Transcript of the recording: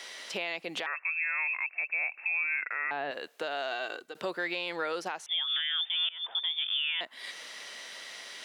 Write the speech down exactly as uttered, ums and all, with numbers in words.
Tannic and Jack. Uh, the the poker game, Rose has to